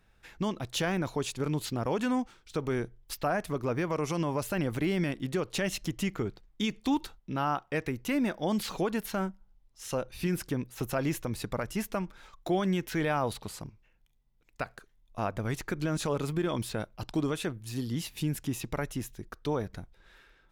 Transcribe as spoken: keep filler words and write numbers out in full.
Но он отчаянно хочет вернуться на родину, чтобы встать во главе вооруженного восстания. Время идет, часики тикают. И тут на этой теме он сходится с финским социалистом-сепаратистом Конни Циляускусом. Так, а давайте-ка для начала разберемся, откуда вообще взялись финские сепаратисты, кто это?